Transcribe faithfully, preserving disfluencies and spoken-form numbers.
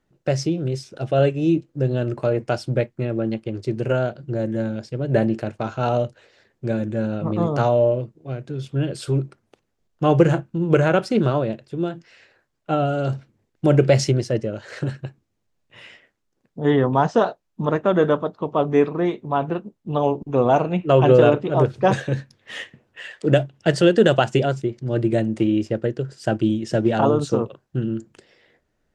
pesimis, apalagi dengan kualitas backnya banyak yang cedera, nggak ada siapa Dani Carvajal, nggak ada Heeh. Militao. Wah itu sebenarnya sul- mau berha- berharap sih mau ya, cuma eh mode pesimis aja lah. Iya, masa mereka udah dapat Copa del Rey, Madrid nol gelar nih, No gelar, Ancelotti aduh. out kah? Udah Ancelotti itu udah pasti out sih, mau diganti siapa itu, Sabi Sabi Alonso. Alonso. Hmm.